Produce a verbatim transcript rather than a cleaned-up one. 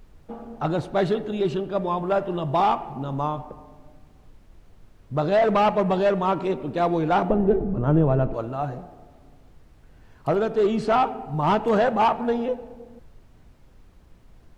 अगर special creation का मामला है तो ना बाप ना माँ, बगैर बाप और बगैर माँ के तो क्या वो इलाह बन गए? बनाने वाला तो अल्लाह है। हजरत ईसा माँ तो है, बाप नहीं है।